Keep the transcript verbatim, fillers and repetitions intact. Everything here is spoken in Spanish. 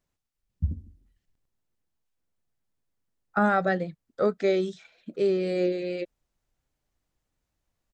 Ah, vale, ok. Eh,